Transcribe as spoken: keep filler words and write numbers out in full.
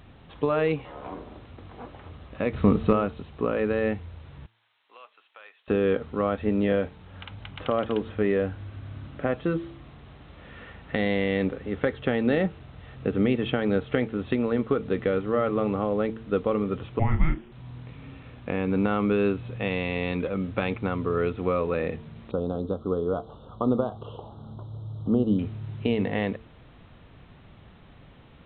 display. Excellent size display there. Lots of space to write in your titles for your patches. And the effects chain there. There's a meter showing the strength of the signal input that goes right along the whole length of the bottom of the display. And the numbers and a bank number as well there, so you know exactly where you're at. On the back, MIDI in and